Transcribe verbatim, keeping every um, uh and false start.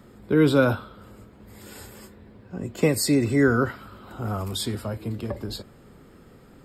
There's a, I can't see it here. Um, let's see if I can get this.